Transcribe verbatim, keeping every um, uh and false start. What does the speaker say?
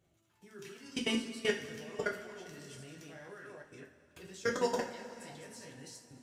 He repeatedly makes you see that the total fortune is his main priority. If the circle